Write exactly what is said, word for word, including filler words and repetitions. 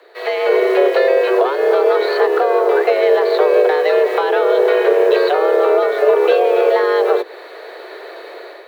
Cuando nos acoge la sombra de un farol y solo los murciélagos